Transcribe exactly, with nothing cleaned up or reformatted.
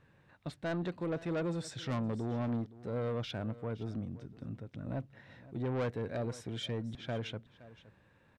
Aztán gyakorlatilag az összes rangadó, amit vasárnap volt, az mind döntetlen lett. Ugye volt először is egy Sárisepp